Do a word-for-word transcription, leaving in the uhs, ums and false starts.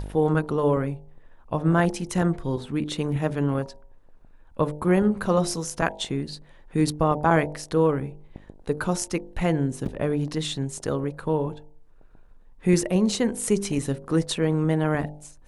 past former glory, of mighty temples reaching heavenward, of grim colossal statues whose barbaric story the caustic pens of erudition still record, whose ancient cities of glittering minarets